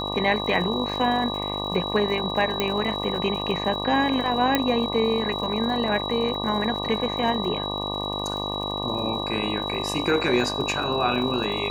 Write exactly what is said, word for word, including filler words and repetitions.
En general te alusan, después de un par de horas te lo tienes que sacar, lavar y ahí te recomiendan lavarte más o menos tres veces al día. Ok, ok. Sí, creo que había escuchado algo de,